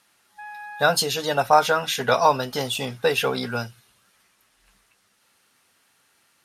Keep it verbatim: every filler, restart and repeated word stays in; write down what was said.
两起事件的发生使得澳门电讯备受议论。